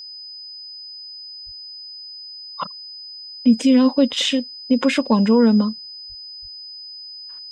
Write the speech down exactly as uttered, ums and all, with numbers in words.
你竟然会吃？你不是广州人吗？